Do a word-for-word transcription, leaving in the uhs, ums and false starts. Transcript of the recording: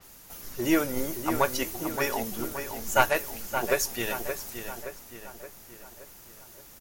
Léonie, à moitié coupée en deux, s'arrête pour respirer.